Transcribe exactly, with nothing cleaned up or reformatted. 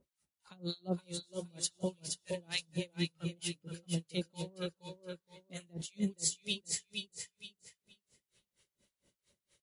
I love you so much, Holy Spirit. I give you permission to come and take over, and that you would speak, speak, speak,